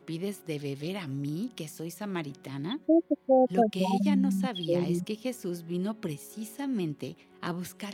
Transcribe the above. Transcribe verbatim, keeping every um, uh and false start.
pides de beber a mí, que soy samaritana? Lo que ella no sabía es que Jesús vino precisamente a buscar